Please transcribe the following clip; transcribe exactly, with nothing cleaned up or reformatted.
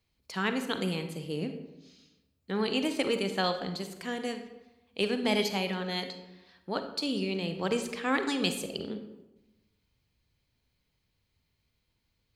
Time is not the answer here. I want you to sit with yourself and just kind of even meditate on it. What do you need? What is currently missing?